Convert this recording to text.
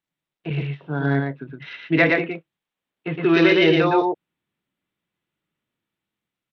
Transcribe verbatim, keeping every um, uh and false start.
Exacto. Mira que estuve leyendo